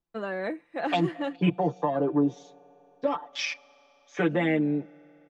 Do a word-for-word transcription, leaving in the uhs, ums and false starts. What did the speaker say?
And people thought it was Dutch. So then